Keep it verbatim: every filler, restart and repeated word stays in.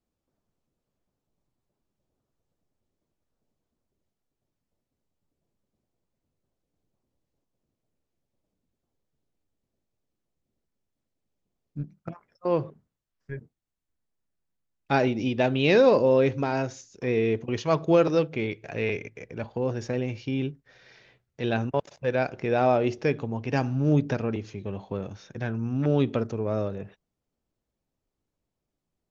Oh, sí. Ah, ¿y, y da miedo o es más? Eh, porque yo me acuerdo que eh, en los juegos de Silent Hill, en la atmósfera que daba, viste, como que era muy terrorífico los juegos, eran muy perturbadores.